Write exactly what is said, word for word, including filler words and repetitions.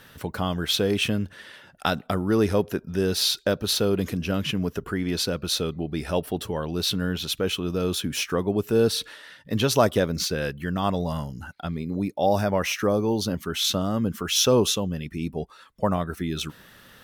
For conversation. I, I really hope that this episode, in conjunction with the previous episode, will be helpful to our listeners, especially those who struggle with this. And just like Evan said, you're not alone. I mean, we all have our struggles, and for some, and for so, so many people, pornography is